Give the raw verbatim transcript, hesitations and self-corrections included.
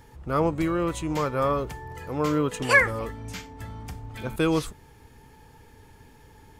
Now I'm gonna be real with you, my dog. I'm gonna be real with you, my dog. If it was